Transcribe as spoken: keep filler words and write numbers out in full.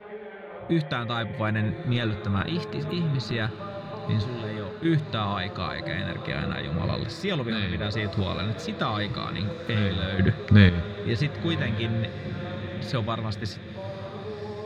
yhtään taipuvainen miellyttämään ihmisiä, niin sulla ei ole yhtään aikaa eikä energiaa enää Jumalalle. Sieluvihollinen niin. pitää siitä huolen, että sitä aikaa niin ei löydy. Niin. Ja sit kuitenkin se on varmasti